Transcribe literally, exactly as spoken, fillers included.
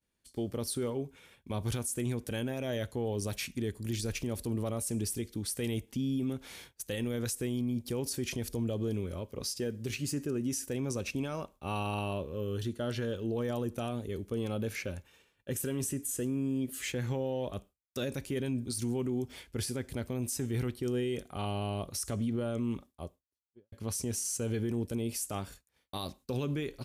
spolupracujou, má pořád stejného trenéra, jako, zač- jako když začínal v tom dvanáctém distriktu, stejný tým, trénuje ve stejný tělocvičně v tom Dublinu, jo, prostě drží si ty lidi, s kterými začínal a uh, říká, že lojalita je úplně nade vše. Extrémně si cení všeho a to je taky jeden z důvodů, proč si tak nakonec si vyhrotili a s Khabibem a jak vlastně se vyvinul ten jejich vztah. A tohle by